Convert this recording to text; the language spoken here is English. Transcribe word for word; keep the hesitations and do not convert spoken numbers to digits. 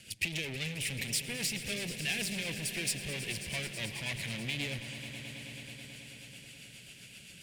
It's P J Williams from Conspiracy Pilled, and as you know, Conspiracy Pilled is part of Hawkhound Media.